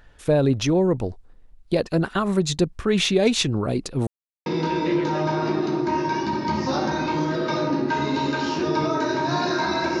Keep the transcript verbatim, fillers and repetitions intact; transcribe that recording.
fairly durable, yet an average depreciation rate of